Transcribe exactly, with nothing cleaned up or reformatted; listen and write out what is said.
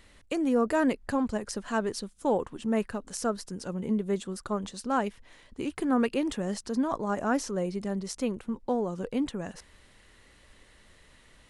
In the organic complex of habits of thought which make up the substance of an individual's conscious life, the economic interest does not lie isolated and distinct from all other interests.